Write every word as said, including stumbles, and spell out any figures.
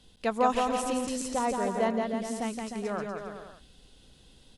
Gavroche was seen to stagger, then he sank to the earth.